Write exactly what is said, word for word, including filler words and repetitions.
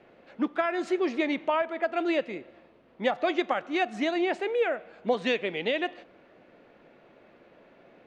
Nuk ka rëndësi kush vjen i pari për katërmbëdhjetë. Mjafton që partia të zgjedhë njerëz të mirë, mos zgjedhë kriminalet.